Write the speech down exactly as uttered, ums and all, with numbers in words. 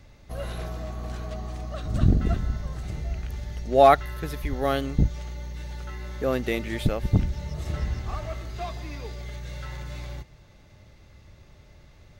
Walk, because if you run, you'll endanger yourself. I want to talk to you.